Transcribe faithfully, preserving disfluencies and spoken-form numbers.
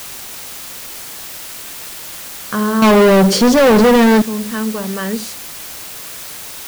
啊，我其实我这边的中餐馆蛮